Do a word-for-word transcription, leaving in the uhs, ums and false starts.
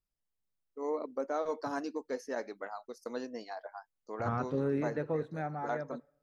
तो अब बताओ कहानी को कैसे आगे बढ़ाऊं, कुछ समझ नहीं आ रहा, थोड़ा हाँ तो तो ये देखो, इसमें हम आ गए प्लॉट तो।